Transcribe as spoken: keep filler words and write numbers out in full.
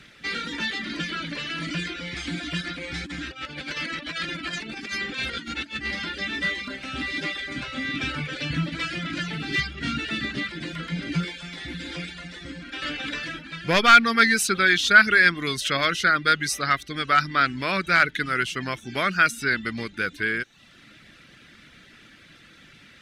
با برنامه صدای شهر امروز چهارشنبه بیست و هفتم بهمن ماه در کنار شما خوبان هستیم به مدت